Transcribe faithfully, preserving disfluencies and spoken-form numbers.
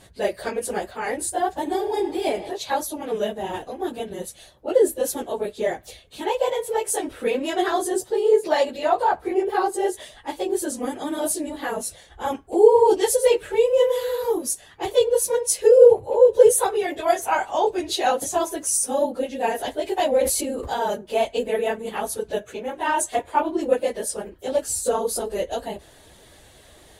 like come into my car and stuff, and no one did. Which house do I want to live at? Oh my goodness. What is this one over here? Can I get into like some premium houses, please? Like, do y'all got premium houses? I think this is one. Oh no, it's a new house. Um, ooh, this is a premium house. I think this one too. Ooh, please tell me your doors are open, child. This house looks so good, you guys. I feel like if I were to uh get a Very Yummy house with the premium pass, I probably would get this one. It looks so, so good. Okay.